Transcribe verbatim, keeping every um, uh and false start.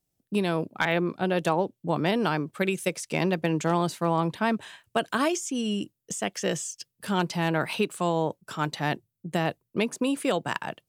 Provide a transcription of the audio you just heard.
you know, I am an adult woman. I'm pretty thick-skinned. I've been a journalist for a long time. But I see sexist content or hateful content that makes me feel bad.